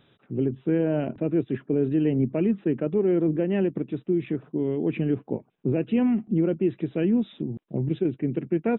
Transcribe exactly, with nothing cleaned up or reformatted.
в лице соответствующих подразделений полиции, которые разгоняли протестующих очень легко. Затем Европейский Союз в брюссельской интерпретации